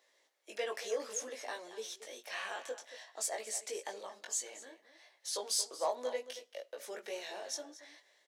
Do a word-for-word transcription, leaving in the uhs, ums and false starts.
Ik ben ook heel gevoelig aan licht. Ik haat het als ergens T L-lampen zijn. Hè. Soms wandel ik voorbij huizen